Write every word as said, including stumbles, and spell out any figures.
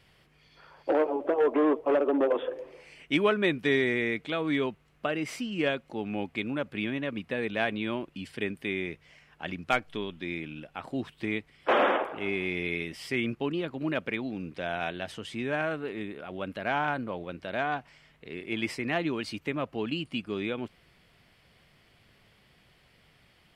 Hola Gustavo, qué gusto hablar con vos. Igualmente, Claudio, parecía como que en una primera mitad del año y frente al impacto del ajuste, eh, se imponía como una pregunta: ¿la sociedad eh, aguantará, no aguantará? Eh, ¿el escenario o el sistema político, digamos,